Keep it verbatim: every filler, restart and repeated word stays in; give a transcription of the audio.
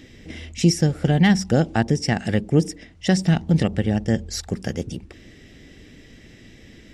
și să hrănească atâția recruți și asta într-o perioadă scurtă de timp.